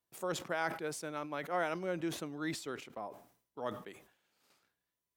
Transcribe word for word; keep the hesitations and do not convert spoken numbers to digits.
first practice, and I'm like, all right, I'm going to do some research about rugby.